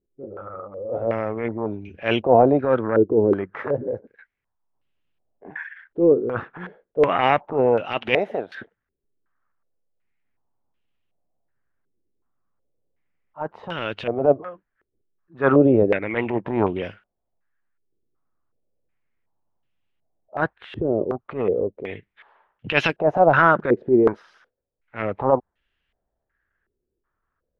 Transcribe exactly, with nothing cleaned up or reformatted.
हाँ बिल्कुल, अल्कोहलिक और वर्कोहलिक। तो तो आप आप गए फिर? अच्छा अच्छा, मतलब जरूरी है जाना, मैंडेटरी हो गया। अच्छा, ओके ओके। कैसा कैसा रहा आपका एक्सपीरियंस? हाँ थोड़ा।